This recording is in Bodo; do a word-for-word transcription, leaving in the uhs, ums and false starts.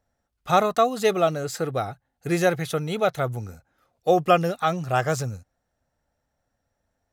भारताव जेब्लानो सोरबा रिजार्भेशननि बाथ्रा बुङो, अब्लानो आं रागा जोङो!